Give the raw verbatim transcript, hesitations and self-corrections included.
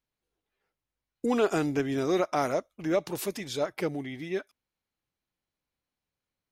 Una endevinadora àrab li va profetitzar que moriria.